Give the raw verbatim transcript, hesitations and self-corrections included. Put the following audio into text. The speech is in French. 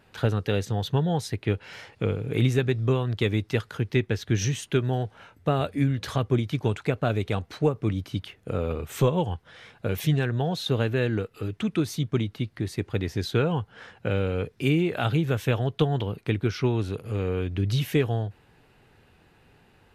très intéressant en ce moment, c'est que euh, Elisabeth Borne, qui avait été recrutée parce que justement pas ultra politique, ou en tout cas pas avec un poids politique euh, fort, euh, finalement se révèle euh, tout aussi politique que ses prédécesseurs euh, et arrive à faire entendre quelque chose euh, de différent